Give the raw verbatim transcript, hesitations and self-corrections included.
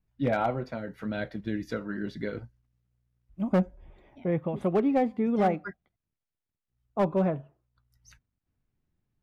Yeah, I retired from active duty several years ago. Okay, yeah. Very cool. So what do you guys do? Like, oh, go ahead.